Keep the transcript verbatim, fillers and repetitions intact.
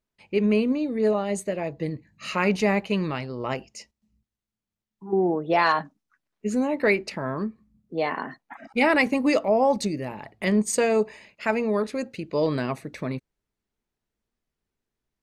It made me realize that I've been hijacking my light. Ooh, yeah. Isn't that a great term? Yeah. Yeah, and I think we all do that. And so having worked with people now for twenty